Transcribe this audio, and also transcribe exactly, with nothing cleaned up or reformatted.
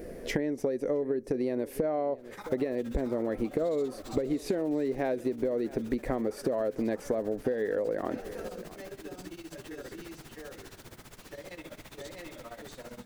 translates over to the N F L. Again, it depends on where he goes, but he certainly has the ability to become a star at the next level very early on.